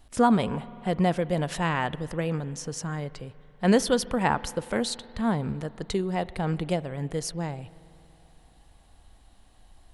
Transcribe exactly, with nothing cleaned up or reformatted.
Slumming had never been a fad with Raymond's society, and this was perhaps the first time that the two had come together in this way.